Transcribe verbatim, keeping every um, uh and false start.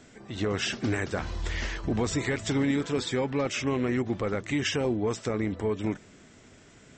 još ne da. U Bosni i Hercegovini jutros je oblačno, na jugu pada kiša, u ostalim područjima